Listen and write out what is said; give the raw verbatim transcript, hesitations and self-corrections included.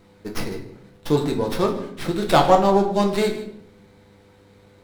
চলতি বছর শুধু চাঁপানবাবগঞ্জে